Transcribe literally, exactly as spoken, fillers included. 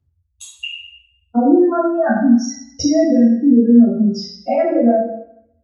Awobi ma nyako abic tye bene ki luwil abic ento bene